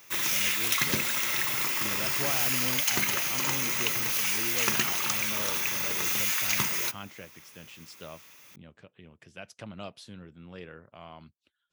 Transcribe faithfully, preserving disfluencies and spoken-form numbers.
And it is, but, you know, that's why I'm willing, I'm, I'm willing to give him some leeway now. I don't know, you know, there's some time for the contract extension stuff, you know, co- you know, because that's coming up sooner than later. Um,